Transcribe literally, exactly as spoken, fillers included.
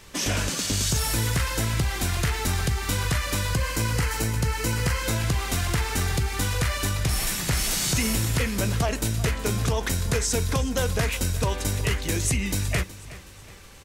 Die in mijn hart tikt een klok, de seconde weg tot ik je zie.